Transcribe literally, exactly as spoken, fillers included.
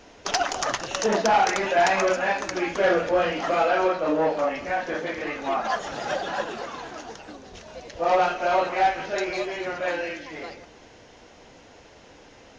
Just out to get the angle, and that's to be fair with Wayne. Well, that wasn't a walk on him. Can't you pick it in one? Well done, fellas. You have to say you did your best each team.